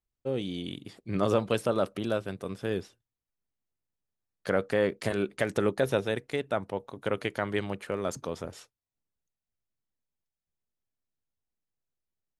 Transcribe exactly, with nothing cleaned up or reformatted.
y no se han puesto las pilas, entonces creo que, que el, que el Toluca se acerque tampoco creo que cambie mucho las cosas.